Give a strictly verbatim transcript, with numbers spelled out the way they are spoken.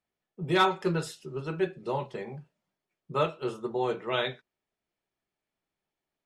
The alchemist was a bit daunting, but as the boy drank,